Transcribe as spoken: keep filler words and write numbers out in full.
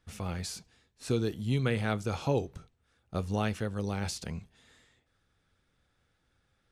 sacrifice so that you may have the hope of life everlasting.